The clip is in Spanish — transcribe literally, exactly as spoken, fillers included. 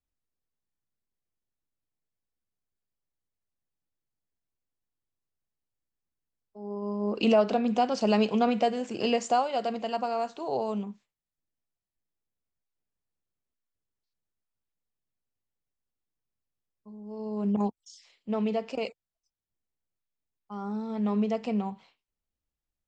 O- ¿y la otra mitad? O sea, la mi- una mitad del el Estado y la otra mitad la pagabas tú o no? Oh, no. No, mira que, ah, no, mira que no.